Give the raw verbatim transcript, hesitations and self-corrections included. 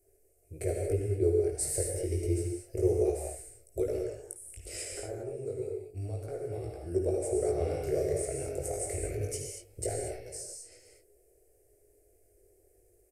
gabbina yookaan fertilitiif roobaaf godhamudha. Qaaluun garuu maqaadhuma luba hafuuraa amantii waaqeffannaa qofaaf kenname miti. Jaalallas